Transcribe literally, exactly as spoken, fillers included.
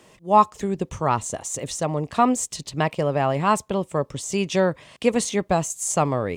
Walk through the process. If someone comes to Temecula Valley Hospital for a procedure, give us your best summary.